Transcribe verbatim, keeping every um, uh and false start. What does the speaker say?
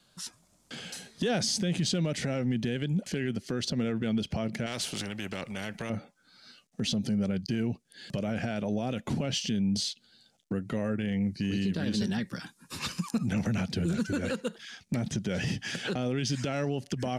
Yes, thank you so much for having me, David. I figured the first time I'd ever be on this podcast was going to be about NAGPRA or something that I do, but I had a lot of questions regarding the we can dive recent, into NAGPRA. No, we're not doing that today. Not today. Uh, the recent Direwolf debacle